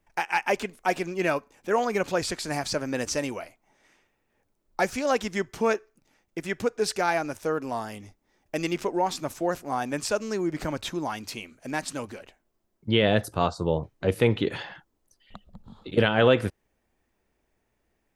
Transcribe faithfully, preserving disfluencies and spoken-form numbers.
I, I can, I can, you know, they're only going to play six and a half, seven minutes anyway. I feel like if you put, if you put this guy on the third line and then you put Ross on the fourth line, then suddenly we become a two-line team, and that's no good. Yeah, it's possible. I think, you know, I like the